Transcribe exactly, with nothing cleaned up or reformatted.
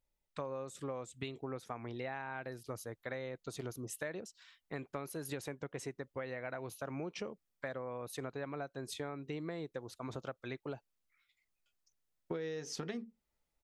todos los vínculos familiares, los secretos y los misterios. Entonces yo siento que sí te puede llegar a gustar mucho, pero si no te llama la atención, dime y te buscamos otra película. Pues suena